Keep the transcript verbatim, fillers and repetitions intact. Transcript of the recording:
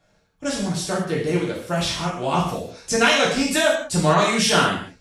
Who doesn't want to start their day with a fresh hot waffle? Tonight, La Quinta, tomorrow you shine.